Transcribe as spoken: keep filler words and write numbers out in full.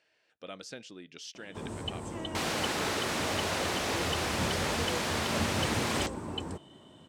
but I'm essentially just stranded if I pop.